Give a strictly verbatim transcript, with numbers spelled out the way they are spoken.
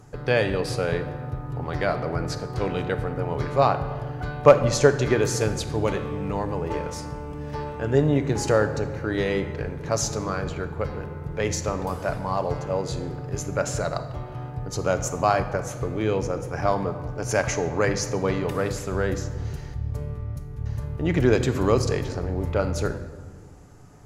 a day, you'll say, oh my God, the wind's totally different than what we thought. But you start to get a sense for what it normally is. And then you can start to create and customize your equipment based on what that model tells you is the best setup. And so that's the bike, that's the wheels, that's the helmet, that's the actual race, the way you'll race the race. And you can do that too for road stages. I mean, we've done certain